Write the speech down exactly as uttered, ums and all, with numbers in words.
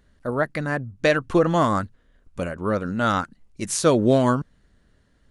I reckon I'd better put 'em on, but I'd rather not. It's so warm.